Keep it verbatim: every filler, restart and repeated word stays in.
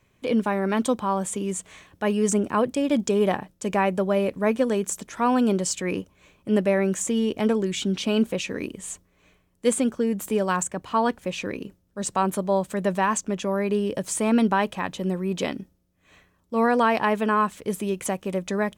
environmental policies by using outdated data to guide the way it regulates the trawling industry in the Bering Sea and Aleutian chain fisheries. This includes the Alaska pollock fishery, responsible for the vast majority of salmon bycatch in the region. Lorelei Ivanoff is the executive director